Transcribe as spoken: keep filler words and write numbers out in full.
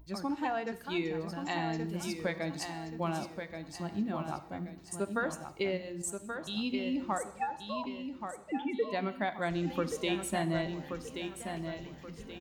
just want to highlight a few, and this is quick. I just want to quick. I just let you know about them. So the first is the first Edie Hart, Edie Hart, Democrat running for state senate for state senate for state.